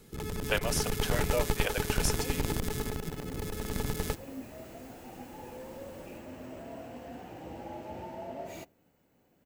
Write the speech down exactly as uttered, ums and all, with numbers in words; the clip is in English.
They must have turned off the electricity.